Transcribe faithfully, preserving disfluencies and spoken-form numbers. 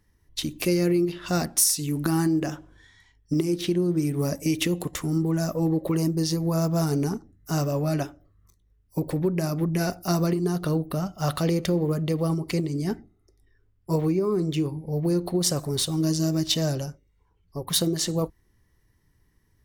ki Caring Hearts Uganda n'ekiruubirirwa eky'okutumbula obukulembeze bw'abaana abawala, okubudaabuda abalina akawuka akaleeta obulwadde bwa mukenenya, obuyonjo obwekuusa ku nsonga z'abakyala, okusomesebwa